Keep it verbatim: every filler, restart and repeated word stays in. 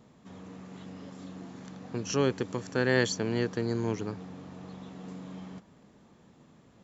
джой ты повторяешься мне это не нужно